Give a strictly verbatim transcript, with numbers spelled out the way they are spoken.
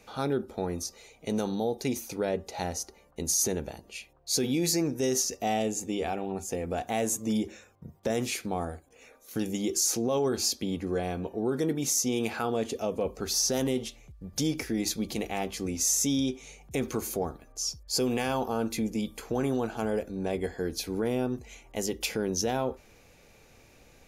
one hundred points in the multi-thread test in Cinebench. So using this as the, I don't want to say it, but as the benchmark for the slower speed RAM, we're going to be seeing how much of a percentage decrease we can actually see in performance. So now onto the twenty-one hundred megahertz RAM. As it turns out,